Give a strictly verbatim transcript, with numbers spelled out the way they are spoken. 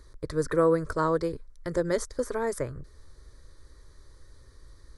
It was growing cloudy, and the mist was rising.